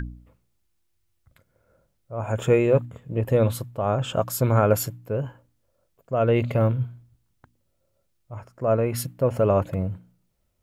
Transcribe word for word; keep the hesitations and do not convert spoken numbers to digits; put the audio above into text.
راح أشيك ميتين وستة عشر أقسمها على ستة تطلع لي كم؟ راح تطلع لي ستة وثلاثين.